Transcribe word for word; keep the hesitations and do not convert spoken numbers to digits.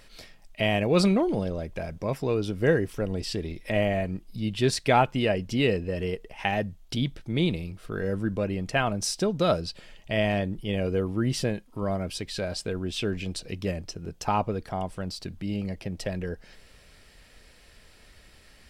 And it wasn't normally like that. Buffalo is a very friendly city, and you just got the idea that it had deep meaning for everybody in town, and still does. And, you know, their recent run of success, their resurgence, again, to the top of the conference, to being a contender,